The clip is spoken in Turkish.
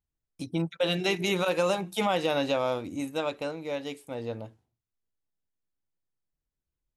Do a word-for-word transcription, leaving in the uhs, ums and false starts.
İkinci bölümde bir bakalım kim ajan acaba? İzle bakalım göreceksin ajanı.